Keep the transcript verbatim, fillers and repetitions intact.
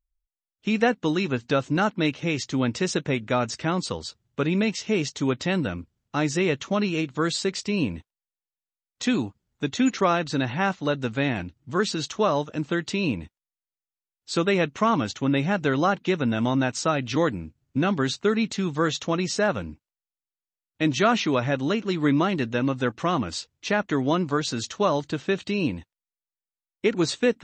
He that believeth doth not make haste to anticipate God's counsels, but he makes haste to attend them. Isaiah twenty-eight verse sixteen. two. The two tribes and a half led the van, verses twelve and thirteen. So they had promised when they had their lot given them on that side Jordan, Numbers thirty-two verse twenty-seven. And Joshua had lately reminded them of their promise, chapter one verses twelve to fifteen. It was fit